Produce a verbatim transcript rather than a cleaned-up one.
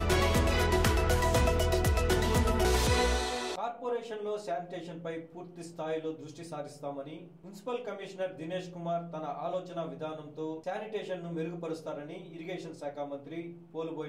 corporation లో sanitation పై పూర్తి స్థాయిలో దృష్టి సారిస్తామని మున్సిపల్ కమిషనర్ దినేష్ కుమార్ తన ఆలోచన విధానంతో శానిటేషన్ ను మెరుగుపరుస్తారని ఇరిగేషన్ శాఖ మంత్రి పోలుబోయిన